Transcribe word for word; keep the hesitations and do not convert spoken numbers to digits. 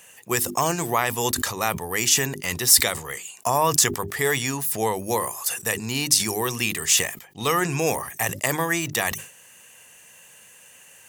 with unrivaled collaboration and discovery, all to prepare you for a world that needs your leadership. Learn more at emory dot e d u.